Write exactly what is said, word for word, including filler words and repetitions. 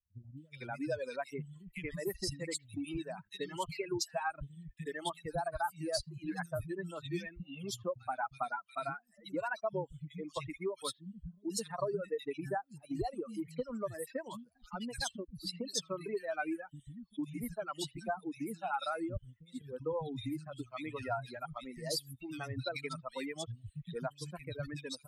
que la vida de verdad que, que merece ser exhibida. Tenemos que luchar, tenemos que dar gracias y las canciones nos sirven mucho para, para, para llevar a cabo en positivo pues un desarrollo de, de vida a diario. Y es que nos lo merecemos. Hazme caso, siempre sonríe a la vida, utiliza la música, utiliza la radio y sobre todo utiliza a tus amigos y a, y a la familia. Es fundamental que nos apoyemos en las cosas que realmente nos